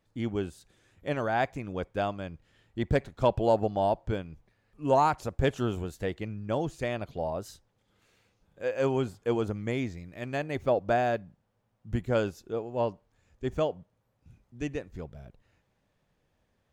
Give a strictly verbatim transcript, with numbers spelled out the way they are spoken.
he was interacting with them, and he picked a couple of them up, and lots of pictures was taken. No Santa Claus. It was it was amazing. And then they felt bad because, well, they felt, they didn't feel bad.